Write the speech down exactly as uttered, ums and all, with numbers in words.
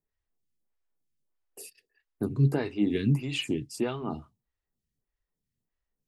能够代替人体血浆啊？